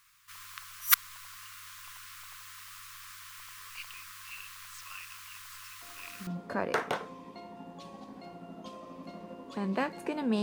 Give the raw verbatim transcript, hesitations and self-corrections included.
Cut it. And that's gonna make